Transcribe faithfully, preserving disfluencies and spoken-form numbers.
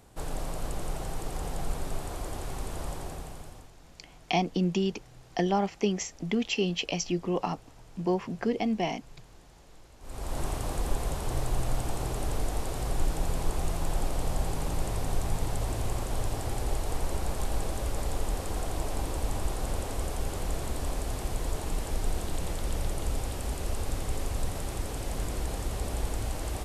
And indeed, a lot of things do change as you grow up, both good and bad.